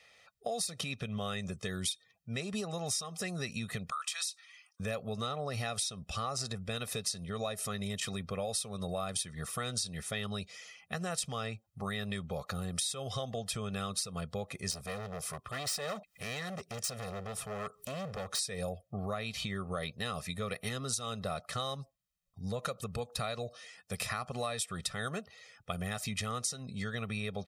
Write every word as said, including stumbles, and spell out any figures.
Also keep in mind that there's maybe a little something that you can purchase that will not only have some positive benefits in your life financially, but also in the lives of your friends and your family. And that's my brand new book. I am so humbled to announce that my book is available for pre-sale and it's available for ebook sale right here, right now. If you go to amazon dot com, look up the book title, The Capitalized Retirement by Matthew Johnson. You're going to be able